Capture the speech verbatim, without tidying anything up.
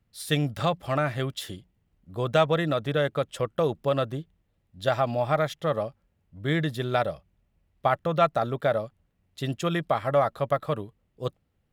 ସିଂଦ୍ଧଫଣା ହେଉଛି ଗୋଦାବରୀ ନଦୀର ଏକ ଛୋଟ ଉପନଦୀ ଯାହା ମହାରାଷ୍ଟ୍ରର ବୀଡ୍ ଜିଲ୍ଲାର ପାଟୋଦା ତାଲୁକାର ଚିଞ୍ଚୋଲି ପାହାଡ଼ ଆଖପାଖରୁ ଉତ୍ ।